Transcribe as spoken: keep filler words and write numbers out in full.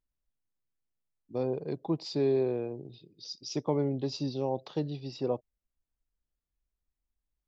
Bah, écoute, c'est c'est c'est quand même une décision très difficile à